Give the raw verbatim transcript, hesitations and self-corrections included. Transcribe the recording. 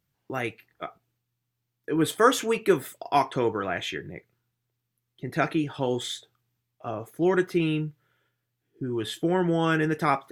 like, uh, it was first week of October last year, Nick. Kentucky hosts a Florida team who was four and one in the top